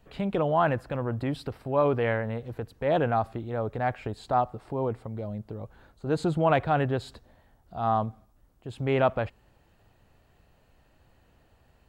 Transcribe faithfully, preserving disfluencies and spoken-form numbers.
Kink in a wine, it's going to reduce the flow there, and if it's bad enough, you know, it can actually stop the fluid from going through. So this is one I kind of just, um, just made up.